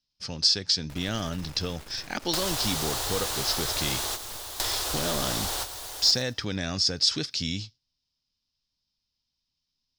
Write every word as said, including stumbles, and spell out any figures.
iPhone six and beyond until Apple's own keyboard caught up with SwiftKey. Well, I'm sad to announce that SwiftKey